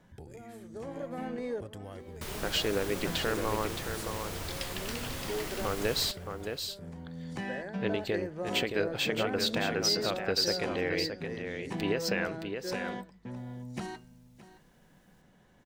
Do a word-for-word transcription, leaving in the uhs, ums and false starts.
What do I believe? Actually, let me do turn on, turn on, on this, on this. And you can check the check on the status of the secondary, secondary B S M, B S M.